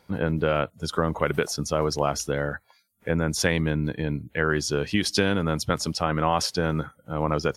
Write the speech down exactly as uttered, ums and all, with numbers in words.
and uh, has grown quite a bit since I was last there. And then same in, in areas of Houston, and then spent some time in Austin uh, when I was at